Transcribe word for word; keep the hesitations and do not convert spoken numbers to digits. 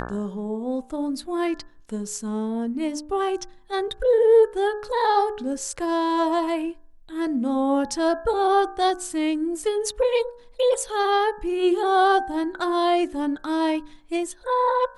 The hawthorn's white, the sun is bright, and blue the cloudless sky. And not a bird that sings in spring is happier than I, than I, is happier.